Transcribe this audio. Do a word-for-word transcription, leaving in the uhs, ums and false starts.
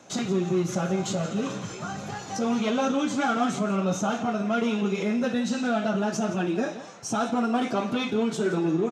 will be starting shortly. So உங்களுக்கு எல்லா ரூல்ஸ்மே announce பண்ணோம். நம்ம ஸ்டார்ட் பண்ணது மாதிரி உங்களுக்கு எந்த டென்ஷனுமே வேண்டாம், ரிலாக்ஸாக இருக்கலாம். நீங்கள் ஸ்டார்ட் பண்ணது மாதிரி கம்ப்ளீட் ரூல்ஸ் சொல்லிட்டு உங்களுக்கு